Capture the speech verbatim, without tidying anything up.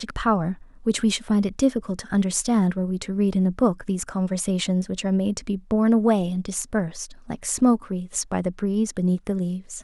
magic power, which we should find it difficult to understand were we to read in a book these conversations which are made to be borne away and dispersed like smoke wreaths by the breeze beneath the leaves.